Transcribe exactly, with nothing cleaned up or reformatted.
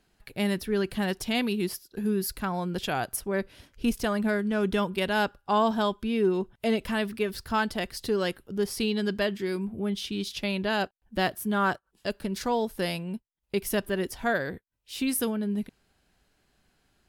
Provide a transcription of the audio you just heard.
and it's really kind of Tammy who's who's calling the shots, where he's telling her, no, don't get up, I'll help you. And it kind of gives context to like the scene in the bedroom when she's chained up. That's not a control thing, except that it's her. She's the one in the